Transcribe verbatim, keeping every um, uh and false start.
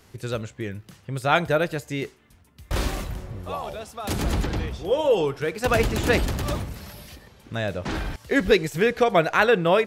die zusammen spielen. Ich muss sagen, dadurch, dass die... Wow. Oh, das war's natürlich. Wow, Drake ist aber echt nicht schlecht. Naja, doch. Übrigens, willkommen an alle neuen